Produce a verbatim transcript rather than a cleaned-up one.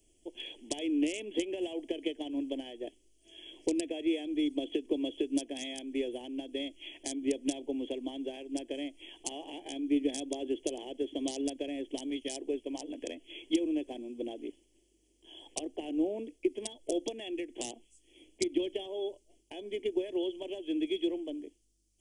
By name single out करके कानून बनाया जाए। उन्होंने कहा जी अहमदी मस्जिद को मस्जिद ना कहें, अहमदी अजान ना दें, अहमदी अपने आप को मुसलमान जाहिर ना करें, अहमदी जो है बाज़ इस्तिलाहात इस्तेमाल ना करें, इस्लामी शहर को इस्तेमाल ना करें, ये उन्होंने कानून बना दिया। और कानून इतना ओपन एंडेड था कि जो चाहो अहमदी की गोया रोजमर्रा जिंदगी जुर्म बन गई।